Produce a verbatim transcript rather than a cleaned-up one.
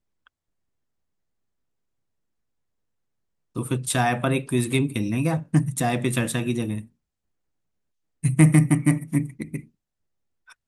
तो फिर चाय पर एक क्विज गेम खेल लें क्या? चाय पे चर्चा की जगह।